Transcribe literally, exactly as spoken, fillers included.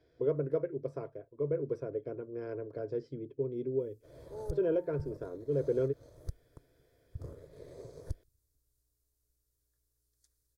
มันก็มันก็เป็นอุปสรรคอ่ะมันก็เป็นอุปสรรคในการทำงานทำการใช้ชีวิตพวกนี้ด้วยเพราะฉะนั้นแล้วการสื่อสารก็เลยเป็นเรื่องที่